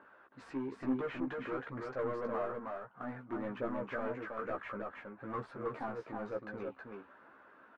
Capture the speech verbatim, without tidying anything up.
You see, in addition to directing Mister Lamar, I have been in general charge of production, and most of the casting is up to me.